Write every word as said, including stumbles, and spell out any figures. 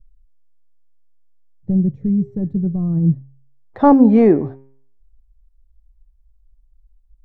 Then the trees said to the vine, "Come you."